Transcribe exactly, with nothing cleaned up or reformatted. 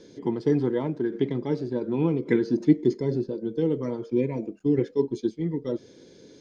kui me sensorianturid pigem gaasiseadme omanikele, siis trikkis gaasiseadme tööle panemisel eraldub suures koguses vingugaas.